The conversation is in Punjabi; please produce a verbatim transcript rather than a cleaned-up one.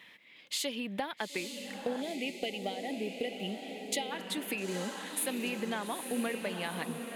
ਸ਼ਹੀਦਾਂ ਅਤੇ ਉਹਨਾਂ ਦੇ ਪਰਿਵਾਰਾਂ ਦੇ ਪ੍ਰਤੀ ਚਾਰ ਚੁਫੇਰਿਓਂ ਸੰਵੇਦਨਾਵਾਂ ਉਮੜ ਪਈਆਂ ਹਨ।